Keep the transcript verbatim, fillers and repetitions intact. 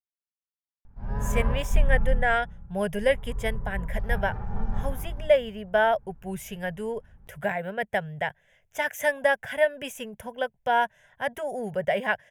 ꯁꯤꯟꯃꯤꯁꯤꯡ ꯑꯗꯨꯅ modular kitchen ꯄꯥꯟꯈꯠꯅꯕ ꯍꯧꯖꯤꯛ ꯂꯩꯔꯤꯕ ꯎꯄꯨꯁꯤꯡ ꯑꯗꯨ ꯊꯨꯒꯥꯏꯕ ꯃꯇꯝꯗ ꯆꯥꯛꯁꯪꯗ ꯈꯔꯝꯕꯤꯁꯤꯡ ꯊꯣꯛꯂꯛꯄ ꯑꯗꯨ ꯎꯕꯗ ꯑꯩꯍꯥꯛ